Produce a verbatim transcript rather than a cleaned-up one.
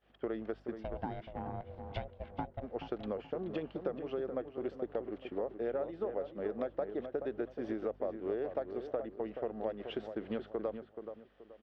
w której inwestycji oszczędnościom, dzięki temu, że jednak turystyka wróciła, realizować. No jednak takie wtedy decyzje zapadły, tak zostali poinformowani wszyscy wnioskodawcy.